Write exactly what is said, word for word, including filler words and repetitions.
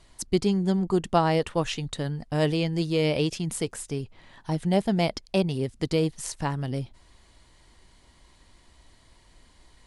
bidding them goodbye at Washington early in the year eighteen sixty, I've never met any of the Davis family.